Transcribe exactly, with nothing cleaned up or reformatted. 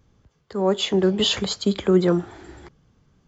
ты очень любишь льстить людям